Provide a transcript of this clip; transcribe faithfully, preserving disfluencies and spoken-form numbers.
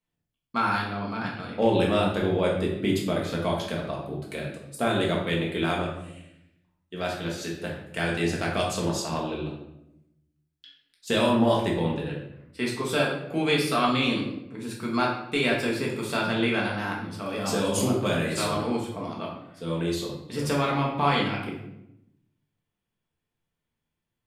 Mä en oo, mä en oo. Olli Mänttö, kun voitti Pittsburghissa kaksi kertaa putkeen Stanley Cupin, niin kyllähän mä Jyväskylässä sitten käytiin sitä katsomassa hallilla. Se on mahtipontinen. Siis kun se kuvissa on niin, siis kun mä tiedän, että sit kun sä sen livenä näet, niin se on ihan se on super iso. Se on uskomaton. Se on iso. Ja sit se varmaan painaakin